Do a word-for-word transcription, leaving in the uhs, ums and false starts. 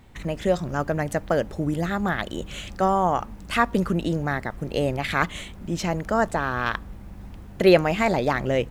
ในเครือของเรากำลังจะเปิดพูลวิลล่าใหม่ก็ถ้าเป็นคุณอิงมากับคุณเอนะคะดิฉันก็จะเตรียมไว้ให้หลายอย่างเลย